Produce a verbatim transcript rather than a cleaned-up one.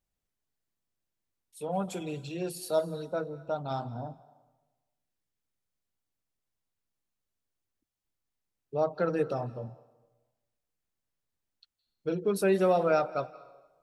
सोच लीजिए, सब मिलता जुलता नाम है। लॉक कर देता हूँ तो। बिल्कुल सही जवाब है आपका।